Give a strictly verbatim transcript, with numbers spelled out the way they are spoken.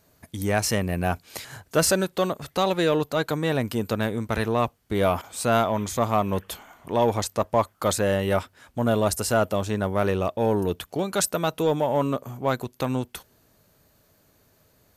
jäsenenä. Tässä nyt on talvi ollut aika mielenkiintoinen ympäri Lappia. Sää on sahannut lauhasta pakkaseen ja monenlaista säätä on siinä välillä ollut. Kuinka tämä, Tuomo, on vaikuttanut